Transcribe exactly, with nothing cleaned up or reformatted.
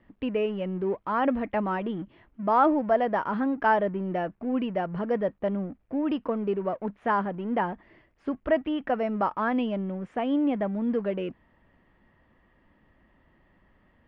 ಹುಟ್ಟಿದೆ ಎಂದು ಆರ್ಭಟ ಮಾಡಿ ಬಾಹುಬಲದ ಅಹಂಕಾರದಿಂದ ಕೂಡಿದ ಭಗದತ್ತನು ಕೂಡಿಕೊಂಡಿರುವ ಉತ್ಸಾಹದಿಂದ ಸುಪ್ರತೀಕವೆಂಬ ಆನೆಯನ್ನು ಸೈನ್ಯದ ಮುಂದುಗಡೆ